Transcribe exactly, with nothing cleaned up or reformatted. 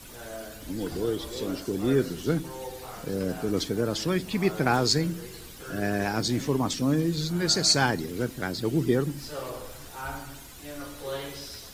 um ou dois que são escolhidos, né, é, pelas federações, que me trazem é, as informações necessárias, né, trazem ao governo